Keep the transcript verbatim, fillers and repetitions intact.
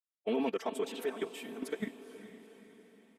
《红楼梦》的创作其实非常有趣。那么这个玉